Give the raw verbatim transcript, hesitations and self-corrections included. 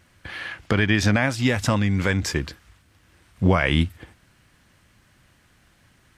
But it is an as yet uninvented way